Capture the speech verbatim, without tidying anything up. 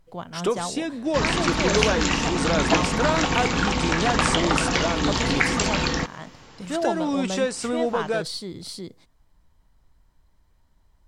Что все гости, прибывающие из разных стран, объединят свои страны вместе. Вторую часть своего богатства